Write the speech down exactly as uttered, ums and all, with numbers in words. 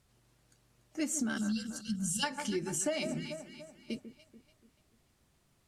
This man looks exactly the same. It